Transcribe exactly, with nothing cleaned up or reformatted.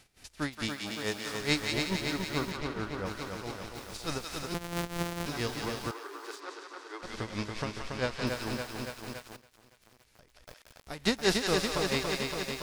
three D and so the I did this